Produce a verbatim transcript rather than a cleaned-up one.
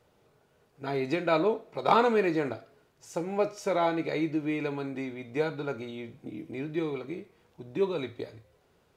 నా ఎజెండాలో ప్రధానమైన ఎజెండా సంవత్సరానికి ఐదు వేల మంది విద్యార్థులకి నిరుద్యోగులకి ఉద్యోగాలు ఇప్పించాలి.